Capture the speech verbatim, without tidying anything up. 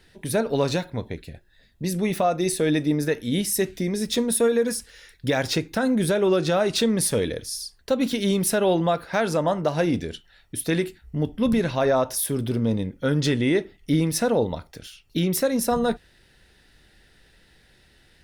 Güzel olacak mı peki? Biz bu ifadeyi söylediğimizde iyi hissettiğimiz için mi söyleriz? Gerçekten güzel olacağı için mi söyleriz? Tabii ki iyimser olmak her zaman daha iyidir. Üstelik mutlu bir hayatı sürdürmenin önceliği iyimser olmaktır. İyimser insanlar